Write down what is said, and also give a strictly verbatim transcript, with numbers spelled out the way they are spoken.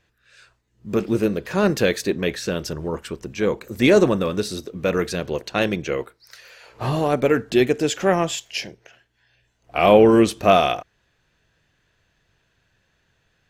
But within the context, it makes sense and works with the joke. The other one, though, and this is a better example of timing joke. Oh, I better dig at this cross. Hours pass.